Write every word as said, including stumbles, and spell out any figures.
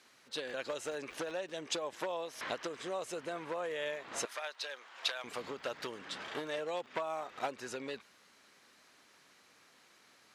Dacă o să înțelegem ce a fost, atunci nu o să dăm voie să facem ce am făcut atunci. În Europa, antisemitism